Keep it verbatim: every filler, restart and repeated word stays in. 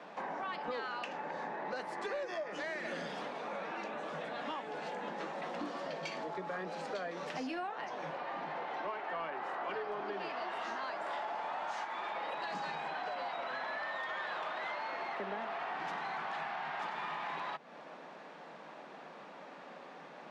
Right cool. now. Let's do this! Yeah. Come on. Walking down to stage. Are you all right? Right, guys. Only one minute. Nice. Let's go, guys. Good night.